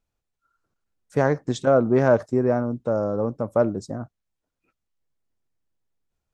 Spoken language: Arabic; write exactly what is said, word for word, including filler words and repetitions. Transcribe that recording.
في حاجات تشتغل بيها كتير يعني، وانت لو انت مفلس يعني.